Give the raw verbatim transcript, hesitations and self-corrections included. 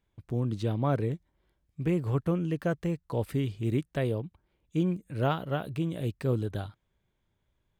ᱯᱩᱸᱰ ᱡᱟᱢᱟ ᱨᱮ ᱵᱮᱼᱜᱷᱚᱴᱚᱱ ᱞᱮᱠᱟᱛᱮ ᱠᱚᱯᱷᱤ ᱦᱤᱨᱤᱡ ᱛᱟᱭᱚᱢ ᱤᱧ ᱨᱟᱜ ᱨᱟᱜ ᱜᱤᱧ ᱟᱹᱭᱠᱟᱹᱣ ᱞᱮᱫᱟ ᱾